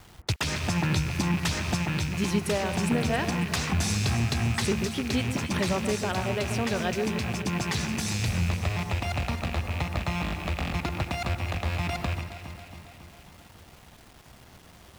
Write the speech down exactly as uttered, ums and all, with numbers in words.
dix-huit heures dix-neuf heures, c'est vous qui le dites, présenté par la rédaction de Radio U.